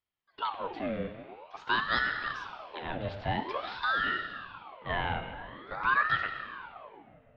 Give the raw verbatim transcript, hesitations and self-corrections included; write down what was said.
Oh, five. You know, just that. Um,